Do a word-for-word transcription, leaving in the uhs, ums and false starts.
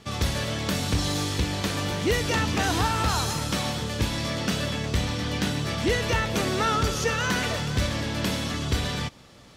You got the heart, you got the motion.